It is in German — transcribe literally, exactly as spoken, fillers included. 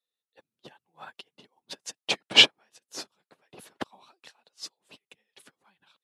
Im Januar gehen die Umsätze typischerweise zurück, weil die Verbraucher gerade so viel Geld für Weihnachten